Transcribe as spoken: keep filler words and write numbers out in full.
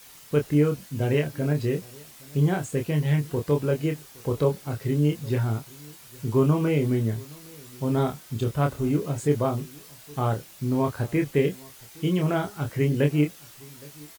ᱯᱟᱹᱛᱭᱟᱹᱣ ᱫᱟᱲᱮᱭᱟᱜ ᱠᱟᱱᱟ ᱡᱮ ᱤᱧᱟᱹᱜ ᱥᱮᱠᱮন্ড ᱦᱮᱱᱰ ᱯᱚᱛᱚᱵ ᱞᱟᱹᱜᱤᱫ ᱯᱚᱛᱚᱵ ᱟᱠᱷᱨᱤᱧᱤᱡ ᱡᱟᱦᱟᱸ ᱜᱚᱱᱚᱝᱮ ᱤᱢᱟᱹᱧᱟ ᱚᱱᱟ ᱡᱚᱛᱷᱟᱛ ᱦᱩᱭᱩᱜᱼᱟ ᱥᱮ ᱵᱟᱝ, ᱟᱨ ᱱᱚᱣᱟ ᱠᱷᱟᱹᱛᱤᱨ ᱛᱮ ᱤᱧ ᱚᱱᱟ ᱟᱠᱷᱨᱤᱧ ᱞᱟᱹᱜᱤᱫ